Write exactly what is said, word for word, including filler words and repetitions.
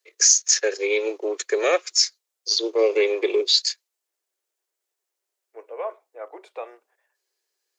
Extrem gut gemacht. Souverän gelöst. Wunderbar. Ja gut, dann